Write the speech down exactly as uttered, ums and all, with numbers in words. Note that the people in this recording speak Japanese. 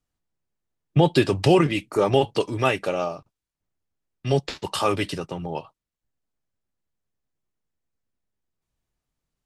もっと言うと、ボルビックはもっと上手いから、もっと買うべきだと思うわ。